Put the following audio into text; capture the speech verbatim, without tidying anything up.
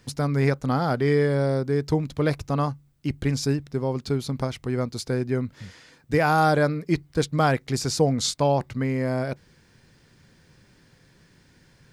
Omständigheterna är, det är, det är tomt på läktarna i princip, det var väl tusen pers på Juventus Stadium. Mm. Det är en ytterst märklig säsongstart med ett